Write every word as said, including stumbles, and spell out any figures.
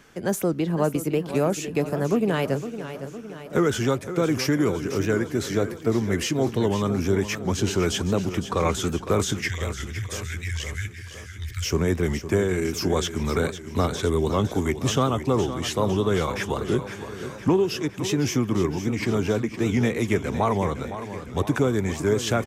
Nasıl bir hava bizi bekliyor? Gökhan Abur, günaydın. Evet, sıcaklıklar yükseliyor. Özellikle sıcaklıkların mevsim ortalamalarının üzerine çıkması sırasında bu tip kararsızlıklar sık çıkıyor. Sonra Edremit'te su baskınlarına sebep olan kuvvetli sağanaklar oldu. İstanbul'da da yağış vardı. Lodos etkisini sürdürüyor. Bugün için özellikle yine Ege'de, Marmara'da, Batı Karadeniz'de sert